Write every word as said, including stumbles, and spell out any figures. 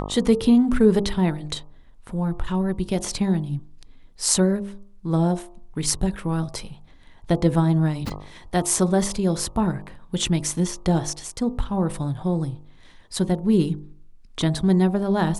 Should the king prove a tyrant, for power begets tyranny, serve, love, respect royalty, that divine right, that celestial spark which makes this dust still powerful and holy, so that we, gentlemen nevertheless,